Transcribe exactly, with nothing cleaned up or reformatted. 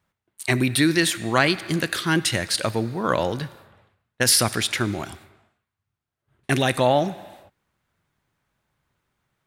And we do this right in the context of a world that suffers turmoil. And like all